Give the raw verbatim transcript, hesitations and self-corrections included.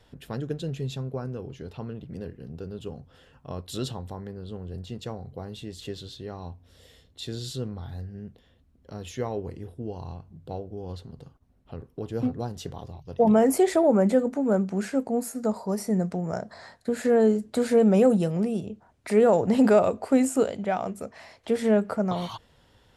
反正就跟证券相关的，我觉得他们里面的人的那种呃职场方面的这种人际交往关系，其实是要其实是蛮呃需要维护啊，包括什么的，很我觉得很乱七八糟的里面。我们其实我们这个部门不是公司的核心的部门，就是就是没有盈利，只有那个亏损这样子，就是可能。